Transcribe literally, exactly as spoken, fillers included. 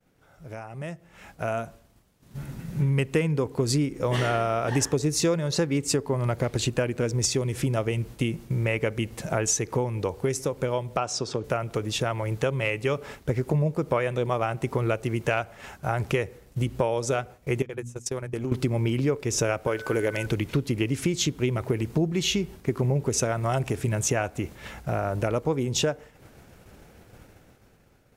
rame, uh, mettendo così una, a disposizione un servizio con una capacità di trasmissione fino a venti megabit al secondo. Questo però è un passo soltanto, diciamo, intermedio, perché comunque poi andremo avanti con l'attività anche di posa e di realizzazione dell'ultimo miglio, che sarà poi il collegamento di tutti gli edifici, prima quelli pubblici, che comunque saranno anche finanziati uh, dalla provincia,